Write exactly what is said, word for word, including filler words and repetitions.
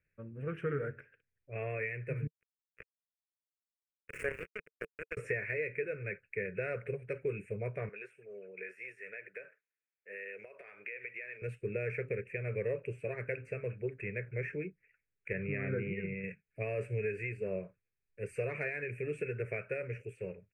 ما بشغلش بالي بالاكل. اه يعني انت في سياحية كده انك ده بتروح تاكل في مطعم اللي اسمه لذيذ هناك ده. آه، مطعم جامد يعني الناس كلها شكرت فيه. انا جربته الصراحة، اكلت سمك بلطي هناك مشوي، كان اسمه يعني. لذيذ. اه اسمه لذيذ اه. الصراحة يعني الفلوس اللي دفعتها مش خسارة.